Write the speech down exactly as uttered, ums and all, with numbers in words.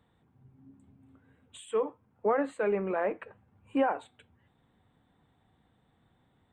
So, what is Salim like? He asked.